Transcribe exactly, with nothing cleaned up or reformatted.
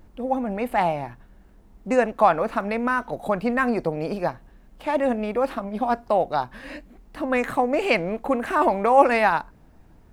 เพราะว่ามันไม่แฟร์เดือนก่อนว่าทำได้มากกว่าคนที่นั่งอยู่ตรงนี้อีกอะแค่เดือนนี้ด้วยทำยอดตกอะทำไมเขาไม่เห็นคุณค่าของโด้เลยอะ